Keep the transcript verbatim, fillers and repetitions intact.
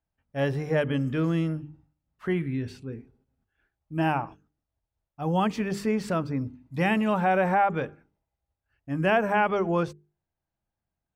as he had been doing previously. Now, I want you to see something. Daniel had a habit, and that habit was